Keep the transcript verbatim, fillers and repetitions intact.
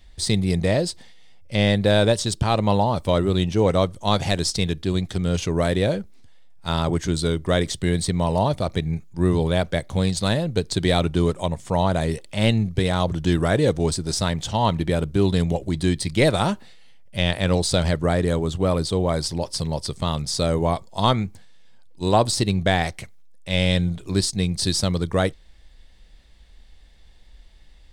Cindy and Daz. And uh, that's just part of my life. I really enjoy it. I've, I've had a stint at doing commercial radio, uh, which was a great experience in my life up in rural outback Queensland. But to be able to do it on a Friday and be able to do radio voice at the same time, to be able to build in what we do together and, and also have radio as well, is always lots and lots of fun. So uh, I'm love sitting back and listening to some of the great